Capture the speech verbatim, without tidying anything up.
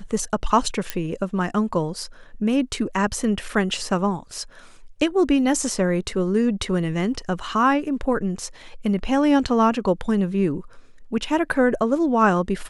this apostrophe of my uncle's made to absent French savants, it will be necessary to allude to an event of high importance in a paleontological point of view, which had occurred a little while before